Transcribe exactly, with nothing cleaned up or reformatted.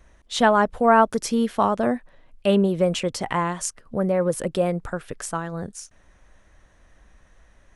"Shall I pour out the tea, Father?" Amy ventured to ask when there was again perfect silence.